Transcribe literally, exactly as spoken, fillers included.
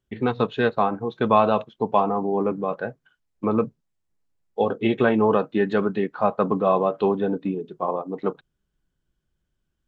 लिखना सबसे आसान है, उसके बाद आप उसको पाना वो अलग बात है। मतलब, और एक लाइन और आती है, जब देखा तब गावा तो जन दिए जपावा, मतलब